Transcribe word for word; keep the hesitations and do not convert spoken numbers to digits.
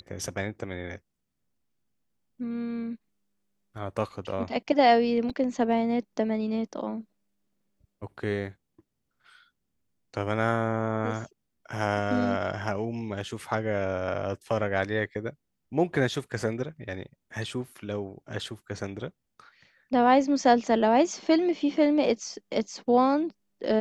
سبعينات التمانينات. مم. اعتقد مش اه. متأكدة قوي، ممكن سبعينات تمانينات اه. اوكي. طب انا بس. ه... مم. هقوم اشوف حاجة اتفرج عليها كده. ممكن اشوف كاساندرا، يعني هشوف لو اشوف كاساندرا. لو عايز مسلسل، لو عايز فيلم، في فيلم it's it's one